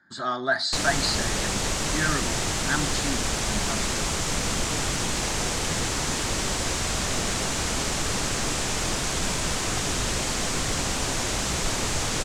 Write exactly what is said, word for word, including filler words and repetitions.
are less space saving, durable and cheaper than plastic.